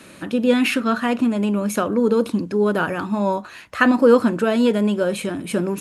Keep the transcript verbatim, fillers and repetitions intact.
这边适合 hiking 的那种小路都挺多的，然后他们会有很专业的那个选选路